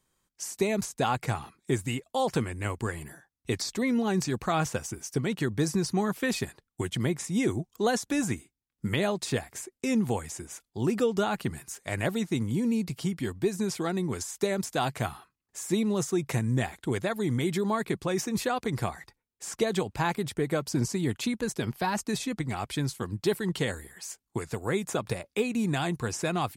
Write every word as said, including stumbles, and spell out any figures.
Stamps dot com is the ultimate no-brainer. It streamlines your processes to make your business more efficient, which makes you less busy. Mail checks, invoices, legal documents, and everything you need to keep your business running with Stamps dot com. Seamlessly connect with every major marketplace and shopping cart. Schedule package pickups and see your cheapest and fastest shipping options from different carriers. With rates up to eighty-nine percent off